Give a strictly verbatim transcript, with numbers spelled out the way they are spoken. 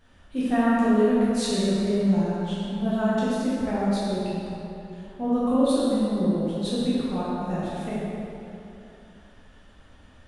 He found the living considerably enlarged, and the digestive powers weakened, while the course of mineral waters had been quite without effect.